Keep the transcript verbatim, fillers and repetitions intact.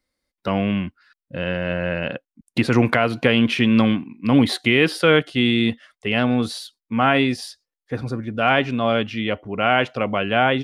Então, é, que seja um caso que a gente não, não esqueça, que tenhamos mais responsabilidade na hora de apurar, de trabalhar e